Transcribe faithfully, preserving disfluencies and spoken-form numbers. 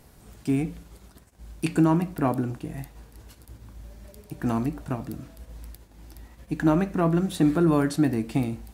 कि economic problem क्या है। Economic problem economic problem simple words में देखें